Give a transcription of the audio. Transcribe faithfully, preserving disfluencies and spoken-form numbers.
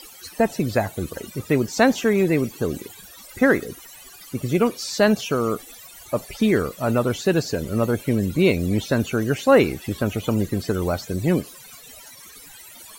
That's exactly right. If they would censor you, they would kill you. Period. Because you don't censor a peer, another citizen, another human being. You censor your slaves. You censor someone you consider less than human.